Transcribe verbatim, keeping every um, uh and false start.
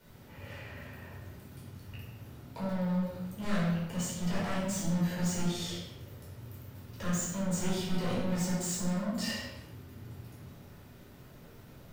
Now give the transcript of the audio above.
um ja, dass jeder Einzelne für sich das in sich wieder in Besitz nimmt